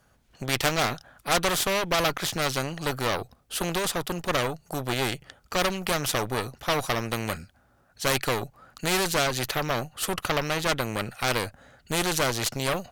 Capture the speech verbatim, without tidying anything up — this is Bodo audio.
बिथाङा आदर्श बालाकृष्णजों लोगोआव सुंद' सावथुनफोराव गुबैयै कर्म गेम्सआवबो फाव खालामदोंमोन, जायखौ नैरोजा जिथाम आव शुट खालामनाय जादोंमोन आरो नैरोजा जिस्नि आव